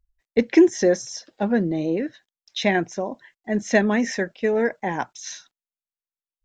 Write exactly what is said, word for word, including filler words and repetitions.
It consists of a nave, chancel and semicircular apse.